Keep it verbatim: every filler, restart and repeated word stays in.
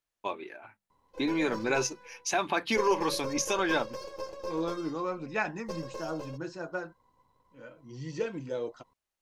Abi ya. Bilmiyorum biraz sen fakir ruhlusun İhsan hocam. Olabilir, olabilir. Yani ne bileyim işte abicim. Mesela ben ya, yiyeceğim illa o